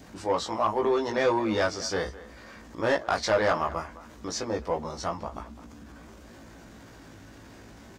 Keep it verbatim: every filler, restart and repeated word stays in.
before some ahoro nyina ewu yi asese me achare amaba me se me problem sam papa